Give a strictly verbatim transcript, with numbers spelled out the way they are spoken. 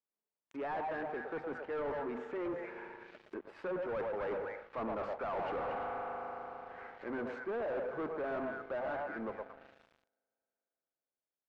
The Advent and Christmas carols we sing so joyfully from nostalgia, and instead put them back in the